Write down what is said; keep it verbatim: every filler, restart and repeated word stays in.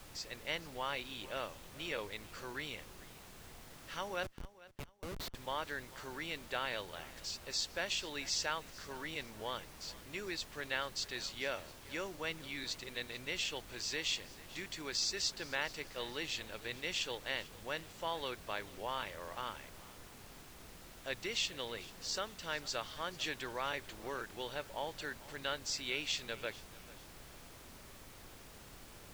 and N-Y-E-O, Neo in Korean. However, most modern Korean dialects, especially South Korean ones, Nu is pronounced as Yo, Yo when used in an initial position, due to a systematic elision of initial N when followed by Y or I. Additionally, sometimes a Hanja-derived word will have altered pronunciation of a